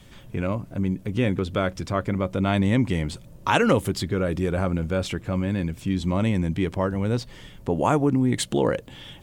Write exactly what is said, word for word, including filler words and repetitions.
You know, I mean, again, it goes back to talking about the nine a.m. games. I don't know if it's a good idea to have an investor come in and infuse money and then be a partner with us, but why wouldn't we explore it?